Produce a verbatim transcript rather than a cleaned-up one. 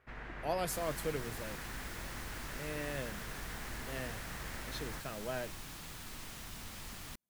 all I saw on Twitter was like, man, man, that shit was kind of whack.